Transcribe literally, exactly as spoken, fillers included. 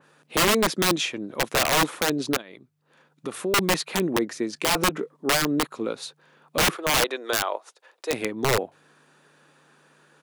Hearing this mention of their old friend's name, the four Miss Kenwigses gathered round Nicholas, open-eyed and mouthed, to hear more.